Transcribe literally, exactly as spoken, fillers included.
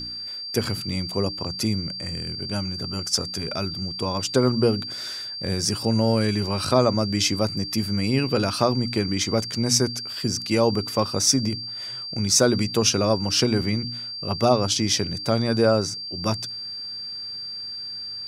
תכף נהיים כל הפרטים, וגם נדבר קצת על דמותו. הרב שטרנברג, זיכרונו לברכה, למד בישיבת נתיב מאיר, ולאחר מכן בישיבת כנסת חזקיהו בכפר חסידים. הוא ניסה לביתו של הרב משה לוין, רבה הראשי של נתניה דאז, ובת